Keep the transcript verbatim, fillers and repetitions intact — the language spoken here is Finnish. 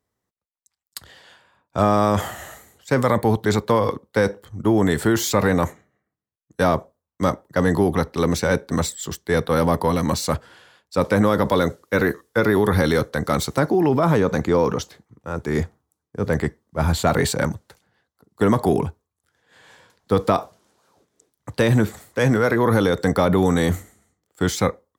Äh, sen verran puhuttiin, että teet duunia fyssarina ja mä kävin googlettelemassa ja etsimässä susta tietoa ja vakoilemassa. Sä oot tehnyt aika paljon eri, eri urheilijoiden kanssa. Tämä kuuluu vähän jotenkin oudosti. Mä en tiedä, jotenkin vähän särisee, mutta kyllä mä kuulen. Tota, tehnyt, tehnyt eri urheilijoiden kanssa duunia, fyssar,